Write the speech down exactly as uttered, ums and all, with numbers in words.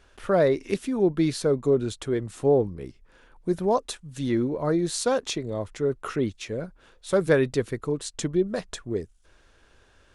Pray, if you will be so good as to inform me, with what view are you searching after a creature so very difficult to be met with?